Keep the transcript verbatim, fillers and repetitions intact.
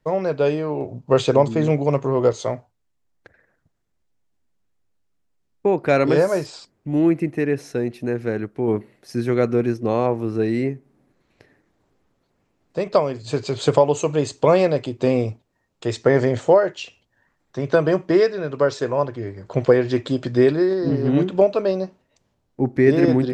Então, né? Daí o Barcelona fez um gol na prorrogação. Pô, cara, É, mas mas muito interessante, né, velho? Pô, esses jogadores novos aí. tem, então, você falou sobre a Espanha, né? Que tem que a Espanha vem forte. Tem também o Pedro, né, do Barcelona, que é companheiro de equipe dele, é muito Uhum. bom também, né? O Pedro é muito Pedro,